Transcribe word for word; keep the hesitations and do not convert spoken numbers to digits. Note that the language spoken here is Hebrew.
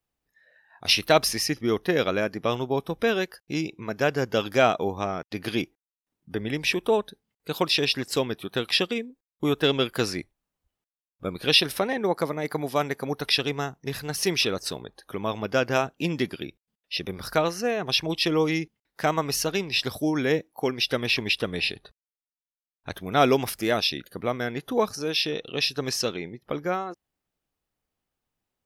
השיטה הבסיסית ביותר עליה דיברנו באותו פרק היא מדד הדרגה או הדגרי. במילים פשוטות, ככל שיש לצומת יותר קשרים, הוא יותר מרכזי. במקרה שלפנינו הכוונה היא כמובן לכמות הקשרים הנכנסים של הצומת, כלומר מדד האינדגרי, שבמחקר זה המשמעות שלו היא כמה מסרים נשלחו לכל משתמש ומשתמשת. התמונה הלא מפתיעה שהתקבלה מהניתוח זה שרשת המסרים התפלגה